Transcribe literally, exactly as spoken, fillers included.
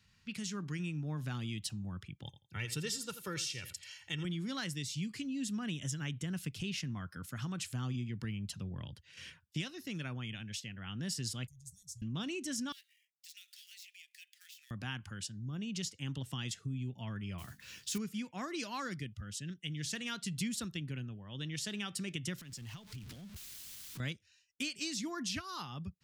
because you're bringing more value to more people. All right. So this is the first shift. And when you realize this, you can use money as an identification marker for how much value you're bringing to the world. The other thing that I want you to understand around this is, like I just mentioned, money does not cause you to be a good person or a bad person. Money just amplifies who you already are. So if you already are a good person and you're setting out to do something good in the world and you're setting out to make a difference and help people, right? It is your job